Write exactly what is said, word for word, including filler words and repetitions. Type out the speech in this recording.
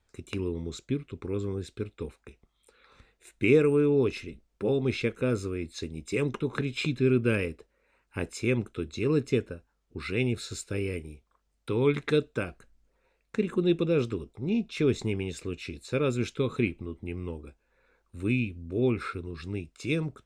к этиловому спирту, прозванной спиртовкой. В первую очередь помощь оказывается не тем, кто кричит и рыдает, а тем, кто делать это уже не в состоянии. Только так. Крикуны подождут, ничего с ними не случится, разве что охрипнут немного. Вы больше нужны тем, кто